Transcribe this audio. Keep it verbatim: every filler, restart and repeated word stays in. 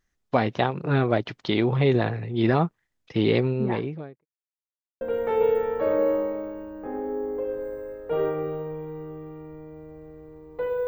vài trăm à, vài chục triệu hay là gì đó, thì em Dạ. nghĩ coi.